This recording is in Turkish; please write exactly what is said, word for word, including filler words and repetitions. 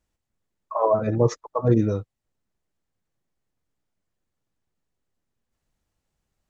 Aa, elmas kafa da iyiydi.